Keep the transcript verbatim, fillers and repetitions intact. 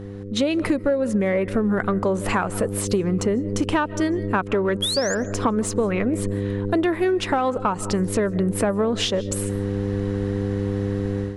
Jane Cooper was married from her uncle's house at Steventon to Captain, afterwards Sir, Thomas Williams, under whom Charles Austin served in several ships.